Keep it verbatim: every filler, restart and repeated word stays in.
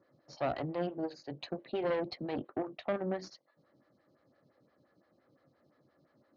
So it enables the torpedo to make autonomous